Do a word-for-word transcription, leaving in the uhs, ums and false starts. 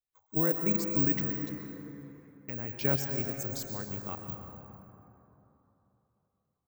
Or at least belligerent. And I just needed some smartening up.